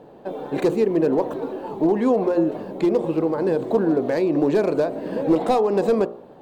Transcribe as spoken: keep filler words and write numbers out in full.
الكثير من الوقت، واليوم كي نخزروا معناها بكل بعين مجردة نلقاو أن ثم